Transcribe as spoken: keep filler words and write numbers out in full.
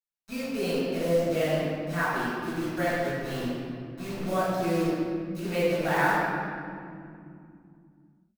You being and, and happy to be friends with me. You want to, to make me laugh.